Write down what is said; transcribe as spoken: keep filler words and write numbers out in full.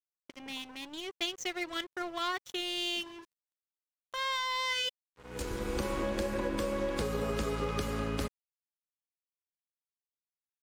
to the main menu. Thanks everyone for watching. Bye!